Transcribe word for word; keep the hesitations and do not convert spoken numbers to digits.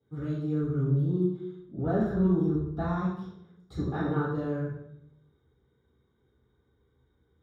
Radio Rumi, welcoming you back to another